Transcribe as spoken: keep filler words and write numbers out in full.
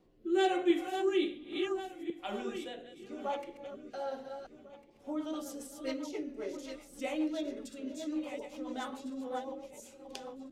Let her be free. I really said it. You're like a uh, poor little suspension bridge dangling between two cultural mountain levels.